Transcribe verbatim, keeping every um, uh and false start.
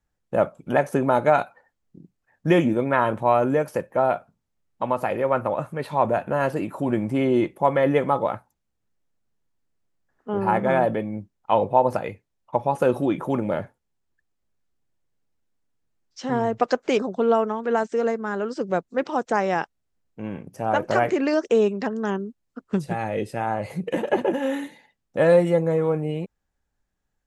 แบบแรกซื้อมาก็เลือกอยู่ตั้งนานพอเลือกเสร็จก็เอามาใส่ได้วันสองวันเอ้อไม่ชอบแล้วน่าซื้ออีกคู่หนึ่งที่พ่อแม่เลือกมากกว่าอืสุดท้ายก็กลายเป็นมเอาของพ่อมาใส่เขาพ่อซื้อคู่อีกคู่หนึ่งมาใช่อืมปกติของคนเราเนาะเวลาซื้ออะไรมาแล้วรู้สึกแบบไม่พอใจอ่ะอืมใช่ตอนแรกทั้งทั้งที่เลือกเองทั้งนั้นใช่ใช่เอ้ยยังไงวันนี้